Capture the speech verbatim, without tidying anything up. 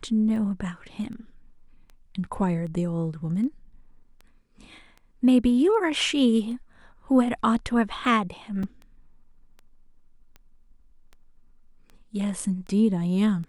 to know about him?" inquired the old woman. "Maybe you are she who had ought to have had him." "Yes, indeed I am,"